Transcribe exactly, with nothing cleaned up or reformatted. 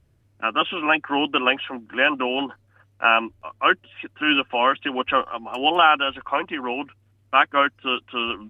Uh, this is Link Road that links from Glendolan um, out through the forest, which are, um, I will add is a county road, back out to, to